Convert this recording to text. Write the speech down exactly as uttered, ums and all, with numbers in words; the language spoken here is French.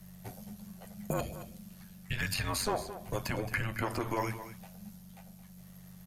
Oh ! il est innocent, interrompit le père Tabaret.